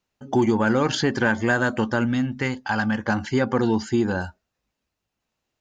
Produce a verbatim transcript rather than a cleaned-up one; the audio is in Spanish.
cuyo valor se traslada totalmente a la mercancía producida.